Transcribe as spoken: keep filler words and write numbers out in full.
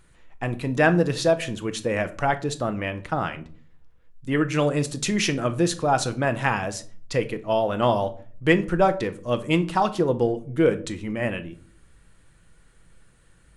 and condemn the deceptions which they have practiced on mankind. The original institution of this class of men has, take it all in all, been productive of incalculable good to humanity.